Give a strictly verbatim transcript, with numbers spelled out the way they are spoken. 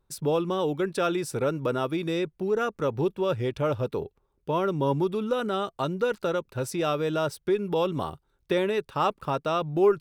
બોલમાં ઓગણચાલીસ રન બનાવીને પૂરા પ્રભુત્વ હેઠળ હતો, પણ મહમુદુલ્લાહના અંદર તરફ ધસી આવેલા સ્પિન બોલમાં તેણે થાપ ખાતા બોલ્ડ